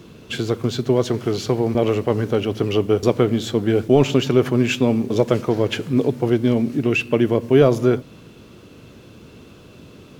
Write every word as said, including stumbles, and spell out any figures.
Z taką sytuacją kryzysową należy pamiętać o tym, żeby zapewnić sobie łączność telefoniczną, zatankować odpowiednią ilość paliwa pojazdy.